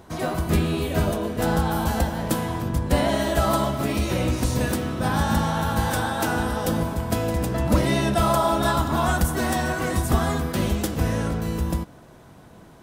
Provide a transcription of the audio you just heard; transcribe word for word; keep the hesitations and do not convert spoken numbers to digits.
Your feet, oh God, let all creation bow. With all our hearts there is one thing we'll